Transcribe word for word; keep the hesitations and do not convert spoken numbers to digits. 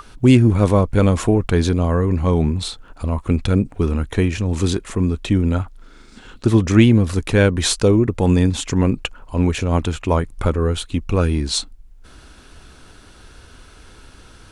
We who have our pianofortes in our own homes and are content with an occasional visit from the tuner, little dream of the care bestowed upon the instrument on which an artist like Paderewski plays.